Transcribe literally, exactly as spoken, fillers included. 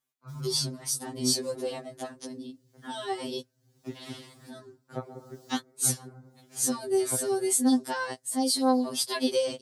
にしましたね、仕事辞めた後に。はい。なんか、あ、そう、そうです、そうです。なんか、最初、一人で